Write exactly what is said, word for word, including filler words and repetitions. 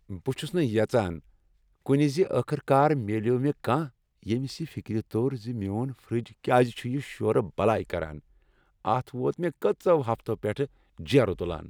بہٕ چھس نہٕ یژان کُنہ زِ ٲخٕر کار میلیوو مےٚ کانٛہہ ییٚمس یہ فکر توٚر ز میون فرٛج کیٛاز چھ یہ شورٕ بلاے کران۔ اتھ ووت مےٚ کٔژو ہفتو پیٹھٕ جیرٕ تلان۔